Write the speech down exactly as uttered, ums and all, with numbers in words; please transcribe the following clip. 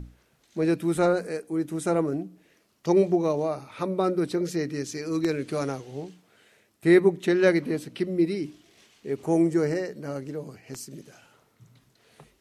먼저 두 사람, 우리 두 사람은 동북아와 한반도 정세에 대해서 의견을 교환하고 대북 전략에 대해서 긴밀히 공조해 나가기로 했습니다.